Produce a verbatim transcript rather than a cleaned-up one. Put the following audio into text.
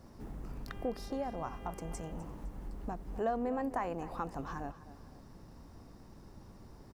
กูเครียดว่ะเอาจริงๆแบบเริ่มไม่มั่นใจในความสัมพันธ์